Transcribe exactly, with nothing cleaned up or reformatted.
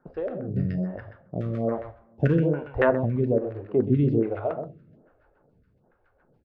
네. 어, 다른 대학 관계자분들께 미리 저희가